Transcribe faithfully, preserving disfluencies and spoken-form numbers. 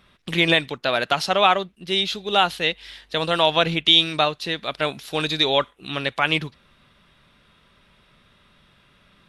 Green line পড়তে পারে। তাছাড়াও আরো যে ইস্যুগুলো আছে, যেমন ধরেন ওভার হিটিং বা হচ্ছে আপনার ফোনে যদি ওয়াট- মানে পানি ঢুকে